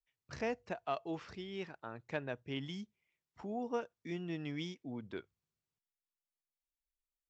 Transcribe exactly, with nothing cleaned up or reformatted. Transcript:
Prête à offrir un canapé-lit pour une nuit ou deux.